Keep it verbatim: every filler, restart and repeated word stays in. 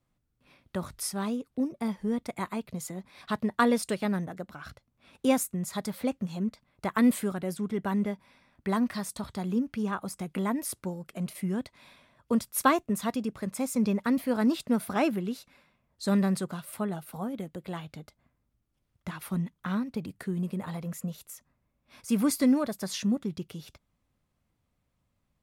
Doch zwei unerhörte Ereignisse hatten alles durcheinander gebracht. Erstens hatte Fleckenhemd, der Anführer der Sudelbande, Blankas Tochter Limpia aus der Glanzburg entführt, und zweitens hatte die Prinzessin den Anführer nicht nur freiwillig, sondern sogar voller Freude begleitet. Davon ahnte die Königin allerdings nichts. Sie wusste nur, dass das Schmuddeldickicht